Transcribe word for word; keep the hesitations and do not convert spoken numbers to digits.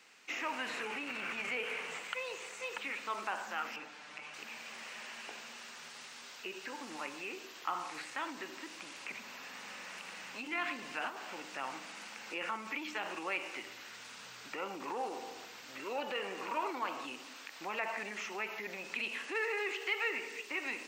Chauve-souris, il disait « Si, si, tu sens passage !» et tournoyait en poussant de petits cris. Il arriva pourtant et remplit sa brouette d'un gros, de l'eau d'un gros noyer. Voilà qu'une chouette lui crie « Je t'ai vu, je t'ai vu !»